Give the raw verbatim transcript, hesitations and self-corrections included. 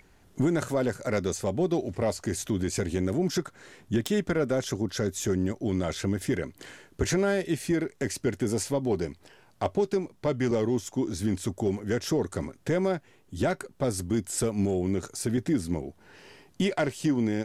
Вы на хвалях Радасвабоду у праскай студыі Сергей Навумчык, якія перадачы гучаць сёння ў нашым эфіры. Пачынае эфір «Экспертыза свабоды», а потым па-беларуску з Вінцуком-Вячоркам. Тэма «Як пазбыцца моўных саветызмаў». І архіўныя